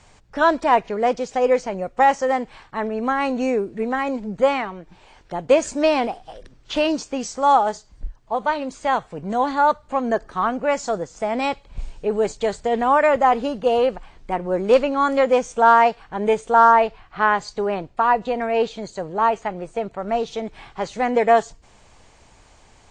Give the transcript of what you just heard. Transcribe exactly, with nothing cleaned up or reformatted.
contact your legislators and your president and remind you, remind them that this man changed these laws all by himself with no help from the Congress or the Senate. It was just an order that he gave, that we're living under this lie, and this lie has to end. Five generations of lies and misinformation has rendered us